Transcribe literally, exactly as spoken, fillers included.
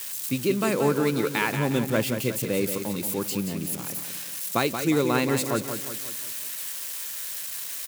Begin by ordering your at-home impression kit today for only fourteen ninety-five. Bite Clear liners are...